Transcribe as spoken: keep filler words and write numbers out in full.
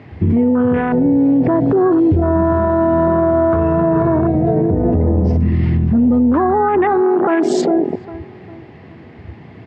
Hiwalaan patumbas ang bango ng paso.